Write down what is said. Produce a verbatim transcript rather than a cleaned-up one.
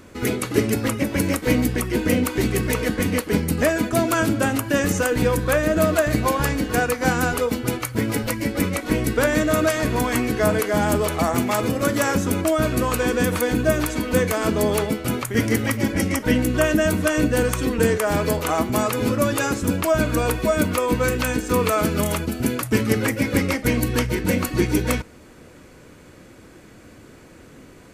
El comandante salió, pero dejó encargado, pero dejó encargado a Maduro y a su pueblo de defender su legado, de defender su legado a Maduro y a su pueblo, al pueblo venezolano.